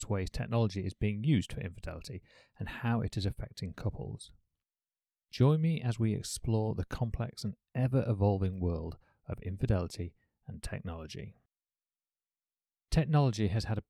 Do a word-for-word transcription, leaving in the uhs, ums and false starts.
ways technology is being used for infidelity and how it is affecting couples. Join me as we explore the complex and ever-evolving world of infidelity and technology. Technology has had a